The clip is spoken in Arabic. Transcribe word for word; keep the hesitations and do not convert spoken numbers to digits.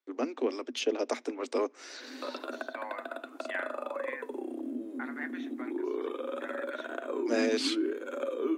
البنك ولا بتشيلها تحت المرتبة؟ انا ما بحبش البنك. ماشي